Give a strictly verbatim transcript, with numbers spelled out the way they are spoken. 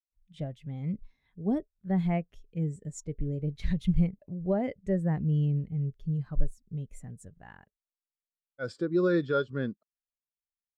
judgment. What the heck is a stipulated judgment? What does that mean? And can you help us make sense of that? A stipulated judgment